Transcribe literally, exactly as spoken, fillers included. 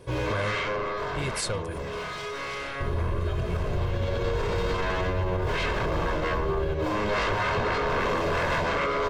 Well, it's over.